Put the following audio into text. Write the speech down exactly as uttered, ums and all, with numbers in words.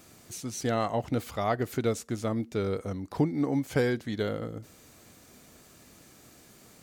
Es ist ja auch eine Frage für das gesamte ähm, Kundenumfeld, wie der